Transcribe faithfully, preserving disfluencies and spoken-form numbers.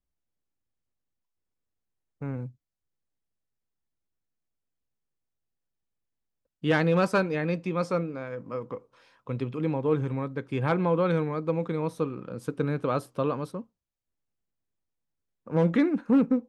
مم. يعني مثلا، يعني انت مثلا آه، ك- كنت بتقولي موضوع الهرمونات ده كتير، هل موضوع الهرمونات ده ممكن يوصل الست ان هي تبقى عايزه تطلق مثلا؟ ممكن.